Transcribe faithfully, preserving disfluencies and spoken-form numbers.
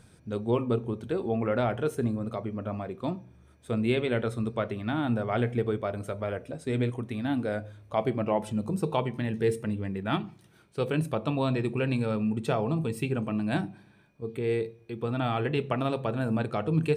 இந்த கோல்ட் பார் கொடுத்துட்டு உங்களோட அட்ரஸை நீங்கள் வந்து காப்பி பண்ணுற மாதிரி இருக்கும். ஸோ அந்த ஏபிஎல் அட்ரஸ் வந்து பார்த்தீங்கன்னா அந்த வாலெட்லேயே போய் பாருங்கள், சப் வாலெட்டில். ஸோ ஏபிஎல் கொடுத்தீங்கன்னா அங்கே காப்பி பண்ணுற ஆப்ஷன் இருக்கும். ஸோ காப்பி பண்ணி பேஸ்ட் பண்ணிக்க வேண்டியதான். ஸோ ஃப்ரெண்ட்ஸ் பத்தொம்போதாம் தேதிக்குள்ளே நீங்கள் முடிச்சாகணும், கொஞ்சம் சீக்கிரம் பண்ணுங்கள். ஓகே, இப்போ வந்து நான் ஆல்ரெடி பண்ணதால் பார்த்தீங்கன்னா இது மாதிரி காட்டும்.